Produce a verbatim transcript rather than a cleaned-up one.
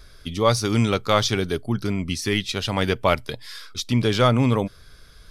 religioasă în lăcașele de cult, în biserici și așa mai departe. Știm deja, nu în România,